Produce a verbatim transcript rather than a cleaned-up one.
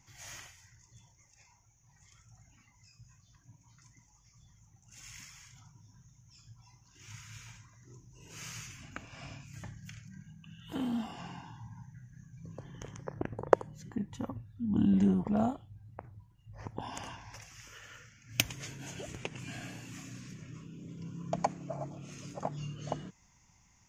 Sekejap bela pula.